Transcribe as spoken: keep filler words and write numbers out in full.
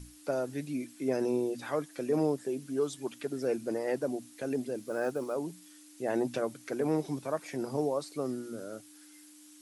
حتى فيديو يعني تحاول تكلمه تلاقيه بيصبر كده زي البني آدم وبيتكلم زي البني آدم قوي. يعني انت لو بتكلمه ممكن متعرفش ان هو اصلا